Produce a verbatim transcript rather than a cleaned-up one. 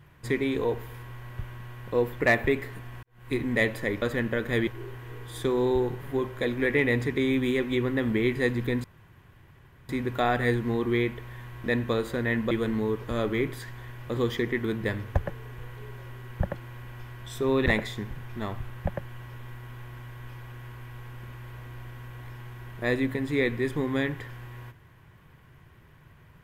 density of of traffic in that site, bus and truck heavy. So for calculating density, we have given them weights. As you can see, the car has more weight than person and even more uh, weights associated with them. So in action now, as you can see at this moment,